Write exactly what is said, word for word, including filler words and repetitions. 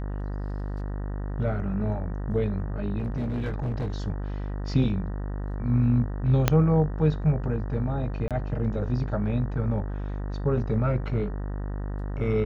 Claro, no, bueno, ahí entiendo ya el contexto. Sí, mm, no solo pues como por el tema de que, ah, que rindas físicamente o no, es por el tema de que